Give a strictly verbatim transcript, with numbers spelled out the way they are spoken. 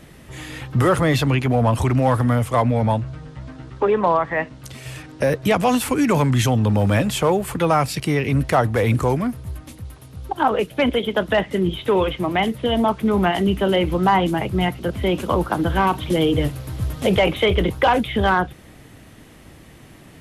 Burgemeester Marieke Moorman, goedemorgen mevrouw Moorman. Goedemorgen. Uh, ja, was het voor u nog een bijzonder moment, zo voor de laatste keer in Kuik bijeenkomen? Nou, ik vind dat je dat best een historisch moment uh, mag noemen. En niet alleen voor mij, maar ik merk dat zeker ook aan de raadsleden. Ik denk zeker de Kuiksraad